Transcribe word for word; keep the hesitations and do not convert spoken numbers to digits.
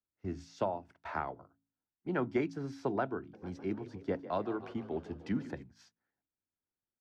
his soft power. You know, Gates is a celebrity, and he's able to get other people to do things.